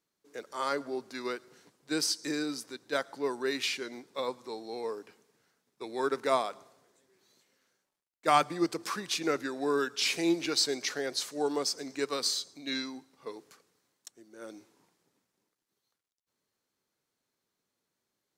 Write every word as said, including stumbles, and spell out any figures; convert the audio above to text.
and I will do it. This is the declaration of the Lord, the word of God. God, be with the preaching of your word. Change us and transform us and give us new hope. Amen.